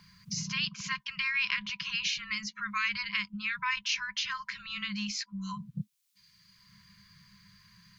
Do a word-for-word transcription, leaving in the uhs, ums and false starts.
State secondary education is provided at nearby Churchill Community School.